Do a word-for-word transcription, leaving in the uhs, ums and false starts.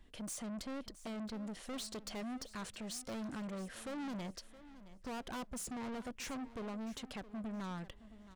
consented, and in the first attempt, after staying under a full minute, brought up a small leather trunk belonging to Captain Bernard.